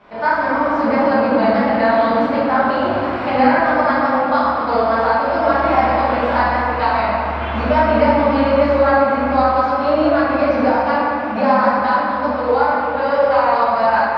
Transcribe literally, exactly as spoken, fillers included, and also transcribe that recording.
Memang sudah lebih banyak kendaraan logistik, tapi kendaraan angkutan penumpang untuk golongan satu itu masih ada pemeriksaan S P K M. Jika tidak memiliki surat izin keluar masuk ini, nantinya juga akan diarahkan untuk keluar ke Karawang Barat.